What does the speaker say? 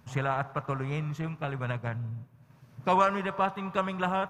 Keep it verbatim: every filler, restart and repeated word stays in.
sila at patuloyin sa iyong kaliwanagan. Kawan mo dapatin kaming lahat